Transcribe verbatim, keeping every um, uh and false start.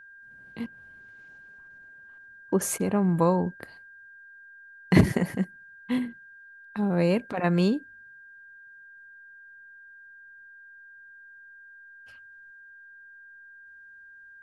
Pusieron Vogue. A ver, para mí,